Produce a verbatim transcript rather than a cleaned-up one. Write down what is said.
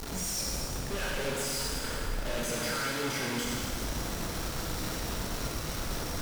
Yeah, it's, it's a tried and true